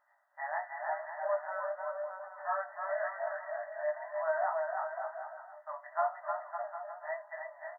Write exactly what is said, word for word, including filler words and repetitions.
So because